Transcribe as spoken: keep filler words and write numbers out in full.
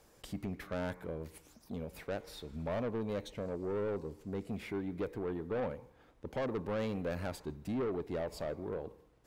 keeping track of, you know, threats, of monitoring the external world, of making sure you get to where you're going. The part of the brain that has to deal with the outside world